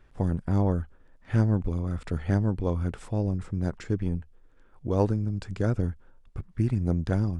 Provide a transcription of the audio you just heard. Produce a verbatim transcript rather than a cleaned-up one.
For an hour, hammer blow after hammer blow had fallen from that tribune, welding them together, but beating them down.